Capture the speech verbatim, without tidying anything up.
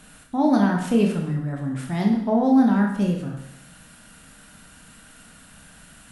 All in our favor, my reverend friend, all in our favor.